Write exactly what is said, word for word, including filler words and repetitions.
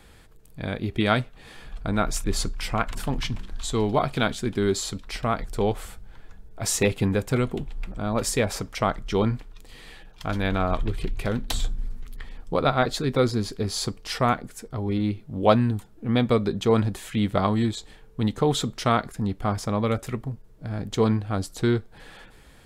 uh, A P I, and that's the subtract function. So what I can actually do is subtract off a second iterable. Uh, let's say I subtract John, and then I look at counts. What that actually does is, is subtract away one. Remember that John had three values. When you call subtract and you pass another iterable, uh, John has two.